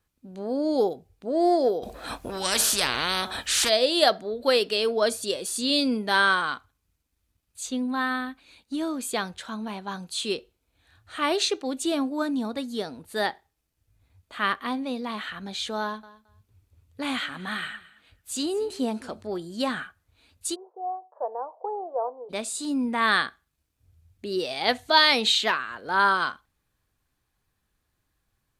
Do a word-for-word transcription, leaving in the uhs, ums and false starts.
不不，我想谁也不会给我写信的。青蛙又向窗外望去，还是不见蜗牛的影子。他安慰癞蛤蟆说：癞蛤蟆，今天可不一样，今天可能会有你的信的。别犯傻了。